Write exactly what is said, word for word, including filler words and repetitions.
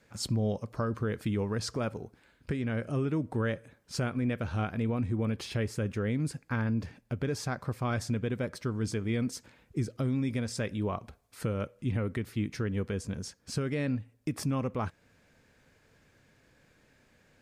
that's more appropriate for your risk level. But, you know, a little grit certainly never hurt anyone who wanted to chase their dreams. And a bit of sacrifice and a bit of extra resilience is only going to set you up for, you know, a good future in your business. So again, it's not a black